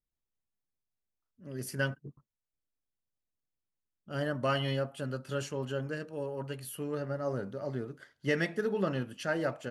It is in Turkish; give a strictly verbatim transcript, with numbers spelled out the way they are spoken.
Eskiden aynen banyo yapacaksın da tıraş olacaksın da hep o, oradaki suyu hemen alıyordu, alıyorduk. Yemekte de kullanıyordu. Çay